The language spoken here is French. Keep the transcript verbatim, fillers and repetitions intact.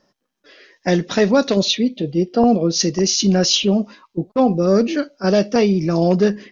Elle prévoit ensuite d'étendre ses destinations au Cambodge, à la Thaïlande